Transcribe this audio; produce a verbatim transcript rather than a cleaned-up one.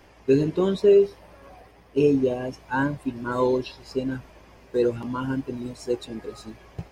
Desde entonces, ellas han filmado ocho escenas pero jamás han tenido sexo entre sí.